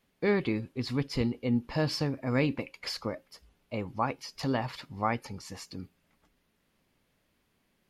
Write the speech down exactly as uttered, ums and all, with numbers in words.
Urdu is written in Perso-Arabic script, a right-to-left writing system.